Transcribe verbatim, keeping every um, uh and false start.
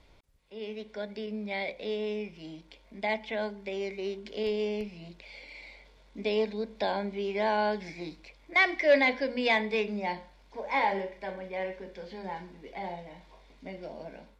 Erik och Dinja Erik, Dacsok délig érik, délután virágzik. Nem külnek, hogy milyen dinnye. Akkor ellöktem a gyereket az ölemű erre, meg arra.